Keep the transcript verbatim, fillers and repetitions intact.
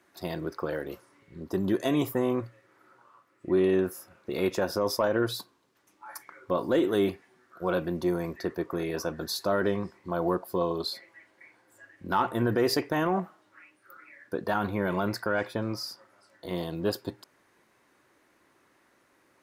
hand with clarity. It didn't do anything with the H S L sliders, but lately what I've been doing typically is I've been starting my workflows not in the basic panel, but down here in lens corrections, and this